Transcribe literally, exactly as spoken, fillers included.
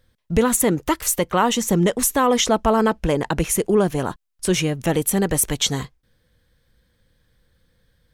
Byla jsem tak vzteklá, že jsem neustále šlapala na plyn, abych si ulevila, což je velice nebezpečné.